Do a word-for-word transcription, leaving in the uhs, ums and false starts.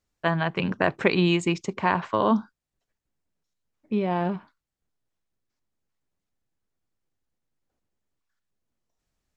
then I think they're pretty easy to care for. Yeah.